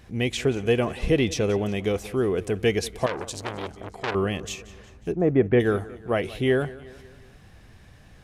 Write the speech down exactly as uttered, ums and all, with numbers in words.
make sure that they don't hit each other when they go through at their biggest part, which is going to be a quarter inch. It may be a bigger right here.